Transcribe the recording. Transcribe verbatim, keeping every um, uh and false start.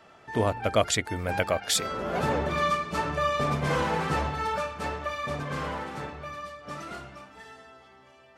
kaksituhattakaksikymmentäkaksi.